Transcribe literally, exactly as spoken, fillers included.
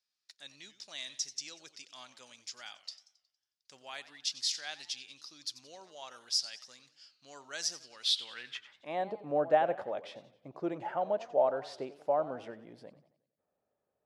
A new plan to deal with the ongoing drought. The wide-reaching strategy includes more water recycling, more reservoir storage, and more data collection, including how much water state farmers are using.